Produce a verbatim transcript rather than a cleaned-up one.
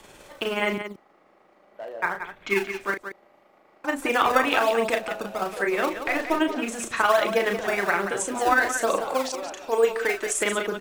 and do I haven't seen it already, I'll link it up above for you. I just wanted to use this palette again and play around with it some more, so of course you can totally create the same look with